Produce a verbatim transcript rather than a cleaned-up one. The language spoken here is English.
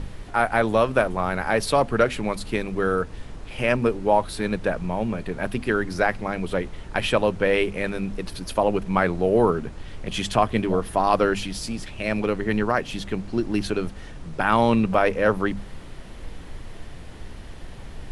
I, I love that line. I saw a production once, Ken, where Hamlet walks in at that moment, and I think your exact line was like, I shall obey, and then it's, it's followed with my lord, and she's talking to her father. She sees Hamlet over here, and you're right, she's completely sort of bound by every